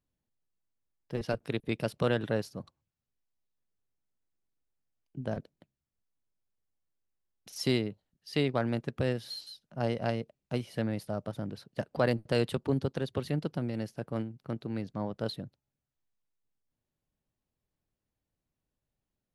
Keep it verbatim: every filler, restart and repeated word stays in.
Te sacrificas por el resto. Dale. Sí, sí, igualmente pues ahí, ahí, ahí se me estaba pasando eso. Ya, cuarenta y ocho punto tres por ciento también está con, con tu misma votación.